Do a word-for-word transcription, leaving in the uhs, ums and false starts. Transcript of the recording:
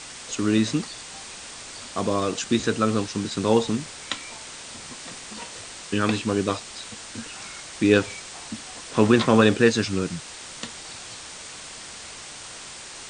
zu releasen. Aber das Spiel ist jetzt langsam schon ein bisschen draußen. Wir haben sich mal gedacht, wir probieren es mal bei den PlayStation-Leuten.